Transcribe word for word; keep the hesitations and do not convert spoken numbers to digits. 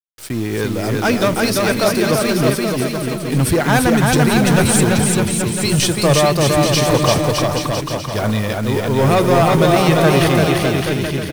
في ايضا ايضا انه في عالم الجريمه نفسه في انشطارات في انشقاقات يعني يعني وهذا عمليه تاريخيه.